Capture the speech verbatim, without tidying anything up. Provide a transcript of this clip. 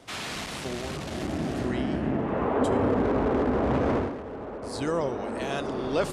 four, three, two, zero, and lift.